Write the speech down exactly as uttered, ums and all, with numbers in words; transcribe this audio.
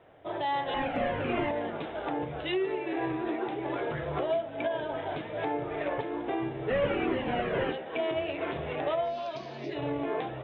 that I give to you. Oh, love, baby, the game. Oh,